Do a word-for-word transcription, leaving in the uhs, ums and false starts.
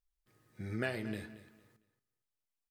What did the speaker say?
Mijne.